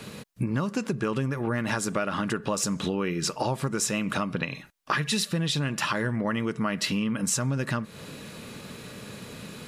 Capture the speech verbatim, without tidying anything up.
Note that the building that we're in has about one hundred plus employees, all for the same company. I've just finished an entire morning with my team, and some of the company